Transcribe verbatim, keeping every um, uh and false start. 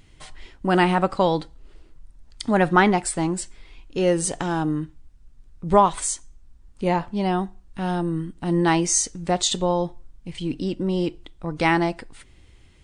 When I have a cold, one of my next things is um, broths. Yeah. You know, um, a nice vegetable, if you eat meat, organic,